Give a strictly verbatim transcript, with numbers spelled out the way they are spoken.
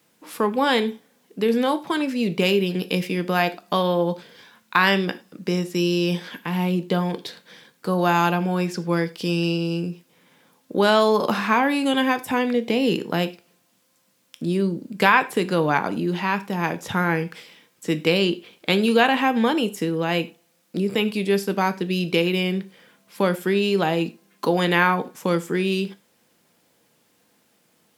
For one, there's no point of you dating if you're like, oh, I'm busy. I don't go out. I'm always working. Well, how are you going to have time to date? Like, you got to go out. You have to have time to date, and you got to have money to. Like, you think you're just about to be dating for free, like going out for free?